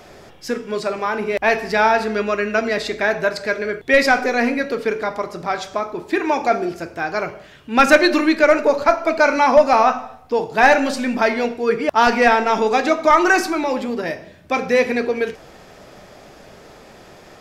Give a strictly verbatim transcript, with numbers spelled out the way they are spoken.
सिर्फ मुसलमान ही एहतजाज, मेमोरेंडम या शिकायत दर्ज करने में पेश आते रहेंगे तो फिरका परस्त भाजपा को फिर मौका मिल सकता है। अगर मजहबी ध्रुवीकरण को खत्म करना होगा तो गैर मुस्लिम भाइयों को ही आगे आना होगा, जो कांग्रेस में मौजूद है पर देखने को मिलता